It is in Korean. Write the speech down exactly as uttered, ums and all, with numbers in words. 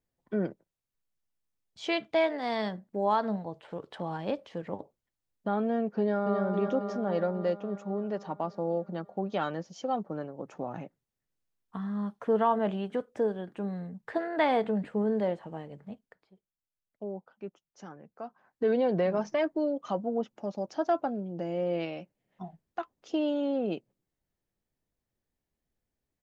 응. 쉴 때는 뭐 하는 거 조, 좋아해, 주로? 나는 그냥 리조트나 이런 데 좀 좋은 데 잡아서 그냥 거기 안에서 시간 보내는 거 좋아해. 아, 그러면 리조트를 좀 큰데 좀 좋은 데를 잡아야겠네. 그치? 어, 그게 좋지 않을까? 근데 왜냐면 내가 응. 세부 가보고 싶어서 찾아봤는데, 어. 딱히